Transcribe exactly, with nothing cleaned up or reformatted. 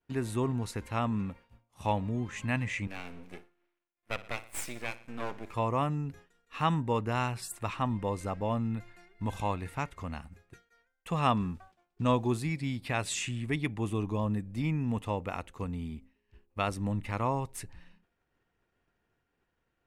ظلم و ستم خاموش ننشینند و بدسیرت نابکاران هم با دست و هم با زبان مخالفت کنند. تو هم ناگزیری که از شیوه بزرگان دین متابعت کنی و از منکرات